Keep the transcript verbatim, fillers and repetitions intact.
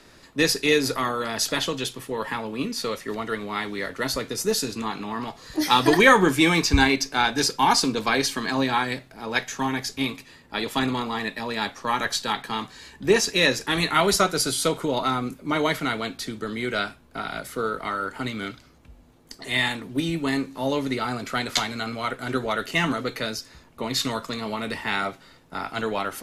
This is our uh, special just before Halloween, so if you're wondering why we are dressed like this, this is not normal. Uh, but we are reviewing tonight uh, this awesome device from L E I Electronics, Incorporated. Uh, you'll find them online at L E I products dot com. This is, I mean, I always thought this is so cool. Um, my wife and I went to Bermuda uh, for our honeymoon, and we went all over the island trying to find an underwater, underwater camera because going snorkeling, I wanted to have uh, underwater